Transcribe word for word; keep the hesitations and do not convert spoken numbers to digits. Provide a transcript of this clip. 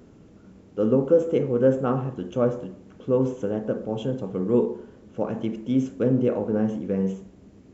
the local stakeholders now have the choice to close selected portions of the road for activities when they organise events